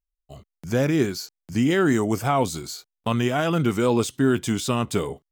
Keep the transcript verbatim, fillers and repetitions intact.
that is, the area with houses, on the island of El Espiritu Santo,